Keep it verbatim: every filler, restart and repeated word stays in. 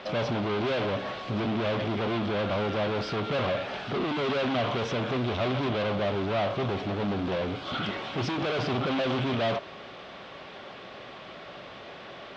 आसपास में जो एरियाज है जिनकी हाइट की करीब जो है ढाई हज़ार उससे ऊपर है, तो इन एरियाज में आप कह सकते हैं कि हल्की बर्फबारी जो है आपको देखने को मिल जाएगी। इसी तरह सिरकंडा जी की बात